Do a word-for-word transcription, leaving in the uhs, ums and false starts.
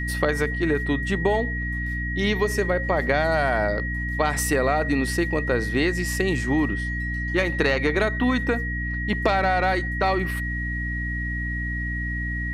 Isso faz aquilo, é tudo de bom. E você vai pagar parcelado em não sei quantas vezes, sem juros. E a entrega é gratuita. E parará e tal, e